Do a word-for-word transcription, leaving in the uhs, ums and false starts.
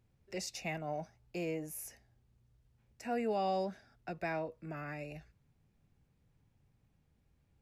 this channel is tell you all about my